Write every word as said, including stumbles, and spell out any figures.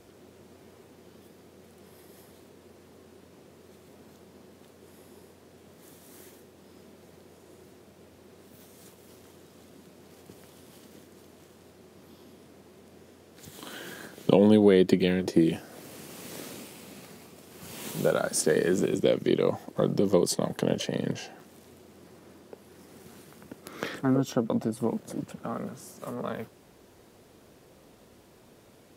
The only way to guarantee that I stay is, is that veto, or the vote's not going to change. I'm not sure about this vote, to be honest. I'm like...